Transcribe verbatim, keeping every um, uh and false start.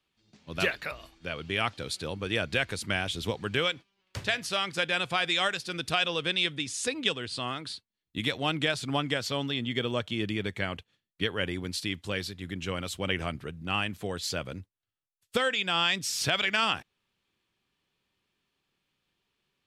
Well, that, Decca. That would be Octo still. But yeah, Decca Smash is what we're doing. Ten songs. Identify the artist and the title of any of the singular songs. You get one guess and one guess only, and you get a Lucky Idiot account. Get ready. When Steve plays it, you can join us. one eight hundred nine four seven three nine seven nine.